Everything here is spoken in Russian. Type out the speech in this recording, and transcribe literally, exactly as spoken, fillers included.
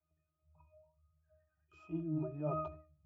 фильм лед